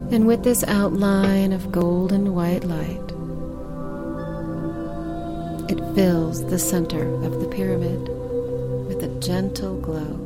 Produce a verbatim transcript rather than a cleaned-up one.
And with this outline of golden white light, it fills the center of the pyramid with a gentle glow.